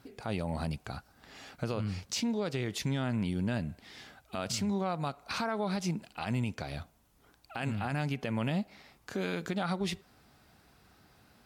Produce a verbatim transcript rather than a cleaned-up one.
다 영어 하니까. 그래서 음. 친구가 제일 중요한 이유는 어, 친구가 음. 막 하라고 하진 않으니까요. 안, 음. 안 하기 때문에 그 그냥 하고 싶